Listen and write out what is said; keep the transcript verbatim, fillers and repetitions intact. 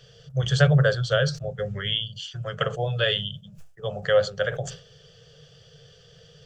mucho esa conversación, ¿sabes? Como que muy, muy profunda y, y como que bastante reconfortante.